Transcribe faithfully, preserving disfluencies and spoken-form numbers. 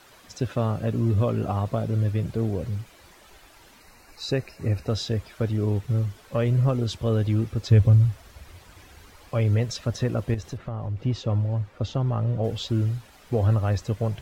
For at udholde arbejdet med vinterurten. Sæk efter sæk får de åbnet, og indholdet spreder de ud på tæpperne. Og imens fortæller bedstefar om de somre for så mange år siden, hvor han rejste rundt